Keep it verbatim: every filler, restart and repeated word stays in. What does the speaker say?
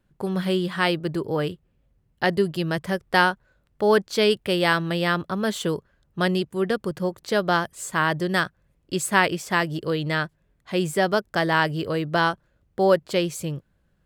ꯀꯨꯝꯍꯩ ꯍꯥꯏꯕꯗꯨ ꯑꯣꯏ, ꯑꯗꯨꯒꯤ ꯃꯊꯛꯇ ꯄꯣꯠ ꯆꯩ ꯀꯌꯥ ꯃꯌꯥꯝ ꯑꯃꯁꯨ ꯃꯅꯤꯄꯨꯔꯗ ꯄꯨꯊꯣꯛꯆꯕ ꯁꯥꯗꯨꯅ ꯏꯁꯥ ꯏꯁꯥꯒꯤ ꯑꯣꯏꯅ ꯍꯩꯖꯕ ꯀꯂꯥꯒꯤ ꯑꯣꯏꯕ ꯄꯣꯠ ꯆꯩꯁꯤꯡ